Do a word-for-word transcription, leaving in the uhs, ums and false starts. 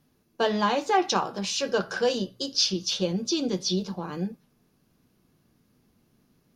本来在找的是个可以一起前进的集团。